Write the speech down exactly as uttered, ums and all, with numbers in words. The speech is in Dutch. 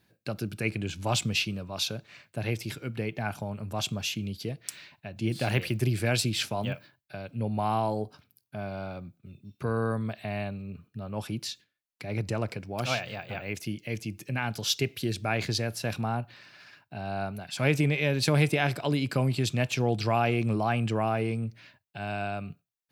Dat betekent dus wasmachine wassen. Daar heeft hij geüpdate naar gewoon een wasmachinetje. Uh, die, daar heb je drie versies van. Ja. Uh, normaal, uh, perm en nou, nog iets. Kijk, het delicate wash. Oh ja, ja, ja. Daar heeft hij, heeft hij een aantal stipjes bijgezet, zeg maar. Uh, nou, zo, heeft hij, zo heeft hij eigenlijk alle icoontjes. Natural drying, line drying. Um,